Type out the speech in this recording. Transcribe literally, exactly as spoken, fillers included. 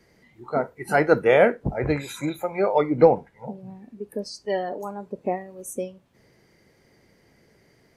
You can't. It's either there, either you feel from here or you don't. You know? Yeah, because the one of the parents was saying,